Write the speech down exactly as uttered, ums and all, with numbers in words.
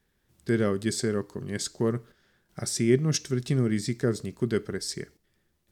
teda o desať rokov neskôr, asi jednu štvrtinu rizika vzniku depresie.